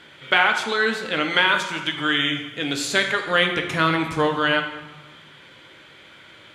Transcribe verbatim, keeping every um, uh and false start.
bachelor's and a master's degree in the second-ranked accounting program